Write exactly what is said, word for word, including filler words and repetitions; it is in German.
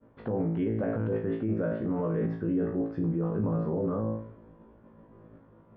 darum geht, dann könnt ihr euch gegenseitig immer mal wieder inspirieren, hochziehen, wie auch immer so, ne?